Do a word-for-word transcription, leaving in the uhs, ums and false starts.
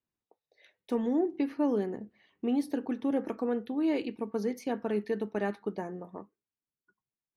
Тому – півхвилини. Міністр культури прокоментує і пропозиція перейти до порядку денного.